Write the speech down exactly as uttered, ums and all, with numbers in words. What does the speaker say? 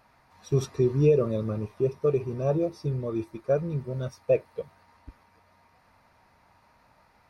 Suscribieron el manifiesto originario sin modificar ningún aspecto.